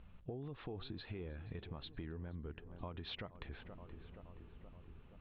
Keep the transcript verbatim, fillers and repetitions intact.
All the forces here, it must be remembered, are destructive.